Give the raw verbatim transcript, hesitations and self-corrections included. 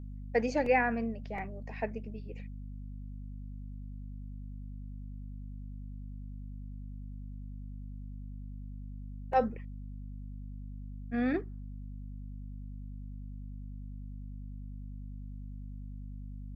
فدي شجاعة منِّك يعني وتحدّي كبير. صبر. إمم.